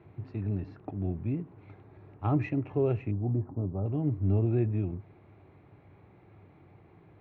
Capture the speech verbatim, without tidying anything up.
წიგნის კლუბი ამ შემთხვევაში იგულისხმება რომ ნორვეგიულ